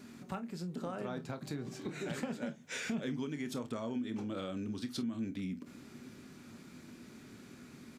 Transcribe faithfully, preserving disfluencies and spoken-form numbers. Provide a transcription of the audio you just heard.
Punk sind drei. Drei Takte. Im Grunde geht es auch darum, eben äh, eine Musik zu machen, die